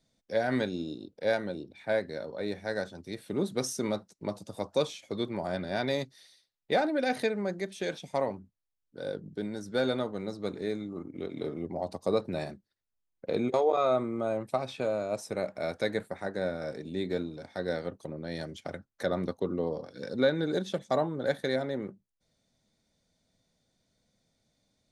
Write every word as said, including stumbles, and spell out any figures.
اعمل اعمل حاجة او اي حاجة عشان تجيب فلوس، بس ما ت- ما تتخطاش حدود معينة يعني. يعني من الاخر ما تجيبش قرش حرام. آه، بالنسبة لي انا وبالنسبة لايه ل- ل- لمعتقداتنا يعني. اللي هو ما ينفعش اسرق، اتاجر في حاجة الليجال، حاجة غير قانونية، مش عارف الكلام ده كله، لان القرش الحرام من الاخر يعني.